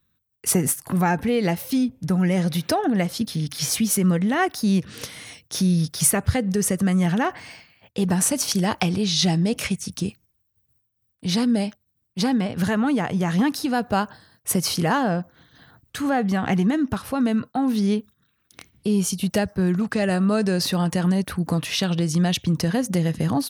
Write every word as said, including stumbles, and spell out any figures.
c'est ce qu'on va appeler la fille dans l'air du temps, la fille qui, qui suit ces modes-là, qui, qui, qui s'apprête de cette manière-là, et ben cette fille-là, elle est jamais critiquée. Jamais, jamais. Vraiment, il y a, y a rien qui va pas. Cette fille-là, euh, tout va bien. Elle est même parfois même enviée. Et si tu tapes look à la mode sur Internet ou quand tu cherches des images Pinterest, des références,